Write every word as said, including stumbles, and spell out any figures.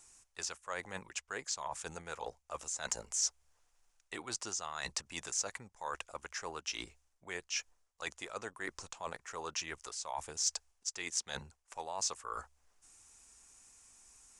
is a fragment which breaks off in the middle of a sentence. It was designed to be the second part of a trilogy, which, like the other great Platonic trilogy of the sophist, statesman, philosopher,